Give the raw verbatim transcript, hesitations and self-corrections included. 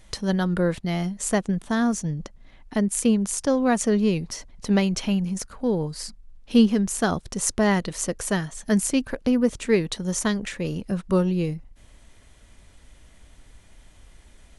to the number of near seven thousand, and seemed still resolute to maintain his cause. He himself despaired of success, and secretly withdrew to the sanctuary of Beaulieu.